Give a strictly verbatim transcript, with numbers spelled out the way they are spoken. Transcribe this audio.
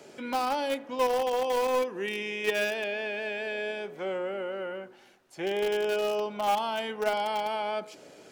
my glory ever, till my rapture